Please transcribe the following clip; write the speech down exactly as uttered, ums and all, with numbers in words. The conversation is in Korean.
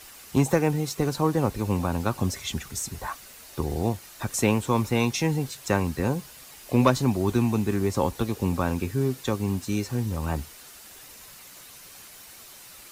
인스타그램 해시태그 서울대는 어떻게 공부하는가 검색해주시면 좋겠습니다. 또 학생, 수험생, 취준생, 직장인 등 공부하시는 모든 분들을 위해서 어떻게 공부하는 게 효율적인지 설명한